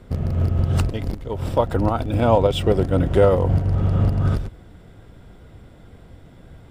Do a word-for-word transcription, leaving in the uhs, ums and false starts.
You can go fucking right in hell. That's where they're gonna go.